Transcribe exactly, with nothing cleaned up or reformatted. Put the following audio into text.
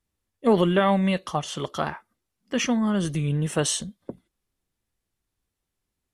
Iwḍellaɛ umi yeqqers lqaɛ, d acu ara as-d-gen ifassen?